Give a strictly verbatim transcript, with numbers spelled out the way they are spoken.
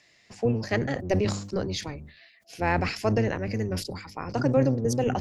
مفهوم خنقة ده بيخنقني شوية، فبافضّل الأماكن المفتوحة، فأعتقد برضه بالنسبة للأط